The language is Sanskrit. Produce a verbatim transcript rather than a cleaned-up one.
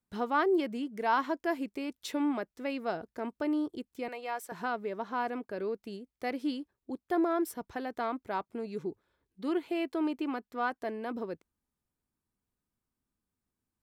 भवान् यदि ग्राहकहितेच्छुं मत्वैव कम्पनी इत्यनया सह व्यवहारं करोति तर्हि उत्तमां सफलतां प्राप्नुयुः, दुर्हेतुमिति मत्वा तन्न भवति।